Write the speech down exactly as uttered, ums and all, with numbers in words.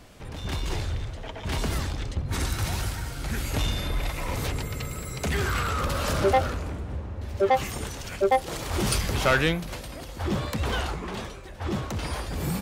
Charging.